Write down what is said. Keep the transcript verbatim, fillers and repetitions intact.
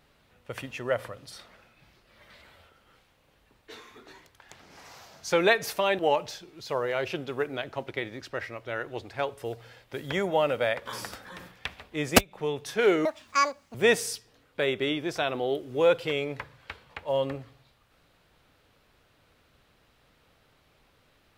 for future reference. So let's find what, sorry, I shouldn't have written that complicated expression up there, it wasn't helpful, that u one of x is equal to um. this baby, this animal, working on